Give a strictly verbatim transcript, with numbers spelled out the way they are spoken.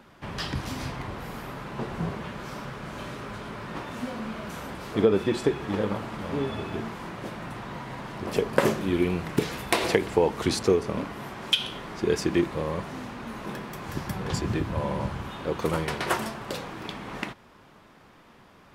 You got the dipstick? You have, huh? Mm-hmm. Check urine, check for crystals, huh? Is it acidic or acidic or alkaline?